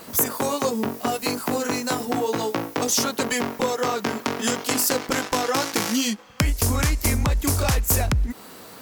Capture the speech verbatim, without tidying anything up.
психологу, а він хворий на голову. А що тобі порадив? Якісь препарати? Ні. Пить, курить і матюкаться.